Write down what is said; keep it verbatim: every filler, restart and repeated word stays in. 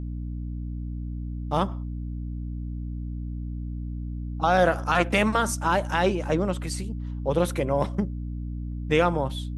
Ah, a ver, hay temas, hay, hay, hay unos que sí, otros que no. Digamos.